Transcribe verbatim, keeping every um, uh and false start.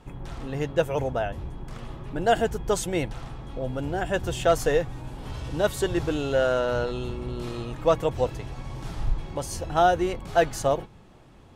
اللي هي الدفع الرباعي. من ناحية التصميم ومن ناحية الشاسيه نفس اللي بالكواتروبورتي، بس هذه أقصر